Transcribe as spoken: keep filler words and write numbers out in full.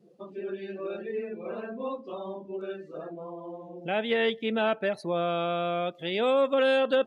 La vieille qui m'aperçoit crie au voleur de